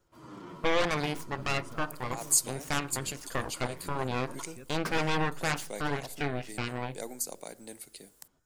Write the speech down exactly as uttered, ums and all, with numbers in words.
Born Elizabeth Bockwitz im San Francisco, Kalifornien, in der Middle-Class Polish Jewish family. Bergungsarbeiten den Verkehr.